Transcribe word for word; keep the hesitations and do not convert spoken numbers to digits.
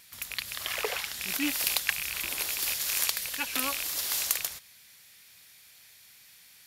Ici. Cherche-le.